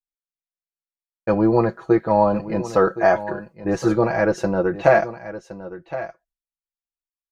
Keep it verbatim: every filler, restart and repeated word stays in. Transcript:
and we want to click on insert after. This is going to add us another tab.